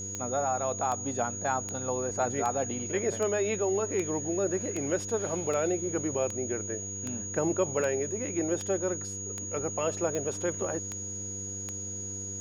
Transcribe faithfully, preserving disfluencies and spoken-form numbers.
नजर आ रहा होता, आप भी जानते हैं, आप तो इन लोगों के साथ ज़्यादा डील करते हैं। लेकिन इसमें मैं ये कहूँगा कि एक रुकूंगा, देखिए इन्वेस्टर हम बढ़ाने की कभी बात नहीं करते कि हम कब बढ़ाएंगे। देखिए एक इन्वेस्टर अगर अगर पाँच लाख इन्वेस्टर तो